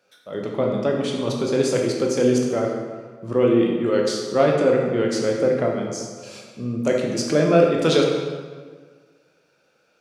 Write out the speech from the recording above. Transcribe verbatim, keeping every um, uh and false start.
Tak, dokładnie tak. Myślimy o specjalistach i specjalistkach w roli U X writer, U X writerka, więc taki disclaimer. I też jest